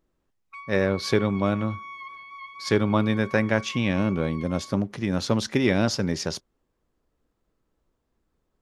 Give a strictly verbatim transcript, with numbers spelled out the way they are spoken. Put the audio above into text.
É, o ser humano, o ser humano ainda está engatinhando, ainda nós estamos, cri- nós somos criança nesse aspecto.